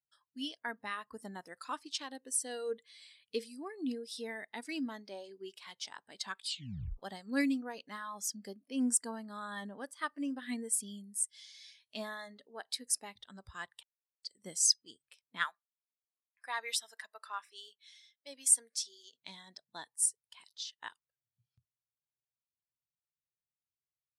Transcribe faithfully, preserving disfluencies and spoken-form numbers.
We are back with another Coffee Chat episode. If you are new here, every Monday we catch up. I talk to you what I'm learning right now, some good things going on, what's happening behind the scenes, and what to expect on the podcast this week. Now, grab yourself a cup of coffee, maybe some tea, and let's catch up.